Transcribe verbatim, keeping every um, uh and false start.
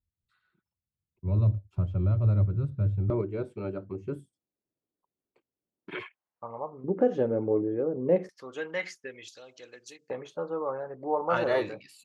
Valla çarşambaya kadar yapacağız. Perşembe hocaya sunacakmışız. Anlamadım. Bu perşembe mi oluyor ya? Next hoca next demişti. Ha, gelecek demişti acaba. Yani bu olmaz Hayır, herhalde. hayır.